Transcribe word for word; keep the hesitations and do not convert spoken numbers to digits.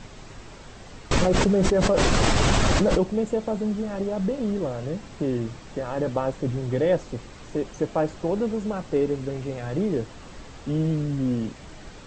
Aí comecei a fazer. Eu comecei a fazer engenharia A B I lá, né? Que, que é a área básica de ingresso. Você faz todas as matérias da engenharia e